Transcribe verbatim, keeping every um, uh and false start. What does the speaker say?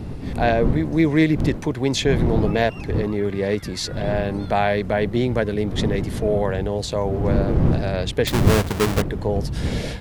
Uh, we, we really did put windsurfing on the map in the early eighties, and by, by being by the Olympics in eighty-four and also uh, uh, especially wanted to bring back the gold,